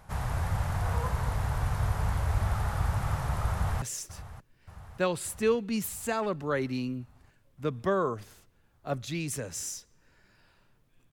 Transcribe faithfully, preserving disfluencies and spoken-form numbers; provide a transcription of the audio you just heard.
They'll still be celebrating the birth of Jesus.